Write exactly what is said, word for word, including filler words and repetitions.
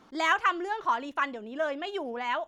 แล้วทำเรื่องขอรีฟันเดี๋ยวนี้เลยไม่อยู่แล้ว